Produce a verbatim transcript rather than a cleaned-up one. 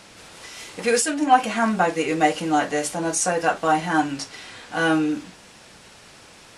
If it was something like a handbag that you're making like this, then I'd sew that by hand. Um,